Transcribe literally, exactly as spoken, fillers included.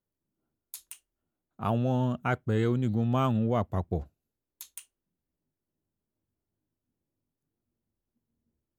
Àwọn apẹ̀rẹ̀ onígun márùn-ún wà papọ̀.